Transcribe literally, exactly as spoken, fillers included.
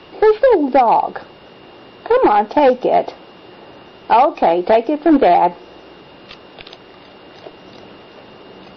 This little dog. Come on, take it. Okay, take it from Dad.